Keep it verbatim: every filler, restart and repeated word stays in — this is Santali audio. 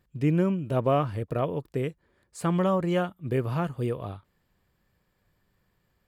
ᱫᱤᱱᱟᱹᱢ ᱫᱟᱵᱟ ᱦᱮᱯᱨᱟᱣ ᱚᱠᱛᱮ ᱥᱟᱢᱲᱟᱣ ᱨᱮᱭᱟᱜ ᱵᱮᱣᱦᱟᱨ ᱦᱳᱭᱳᱜᱼᱟ ᱾